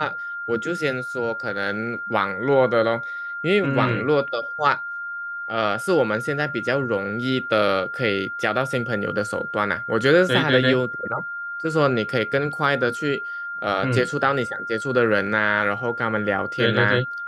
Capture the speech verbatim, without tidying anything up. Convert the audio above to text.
啊，我就先说可能网络的咯，因为网嗯络的话，呃，是我们现在比较容易的可以交到新朋友的手段啊，我觉得是它的对对对，优点咯，就是说你可以更快的去呃接嗯触到你想接触的人呐、然后跟他们聊天呐、对对对。